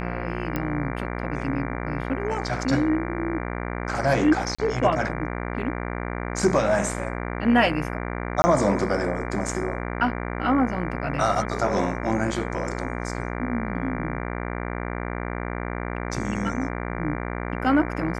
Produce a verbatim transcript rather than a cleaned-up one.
いのちょっと食べてみよう。それはめちゃくちゃ辛い感じスーパーで売ってる？スーパーじゃないですね。ないですか？アマゾンとかでも売ってますけど。あ、アマゾンとかで。あ、あと多分オンラインショップはあると思いますけど。うん、っていうの。行かなくても